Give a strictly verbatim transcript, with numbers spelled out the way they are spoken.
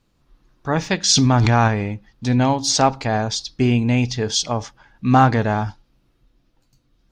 Prefix "Magae" denotes subcaste being natives of Magadha.